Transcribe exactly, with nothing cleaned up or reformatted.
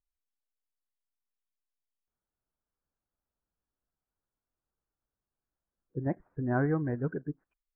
The next scenario may look a bit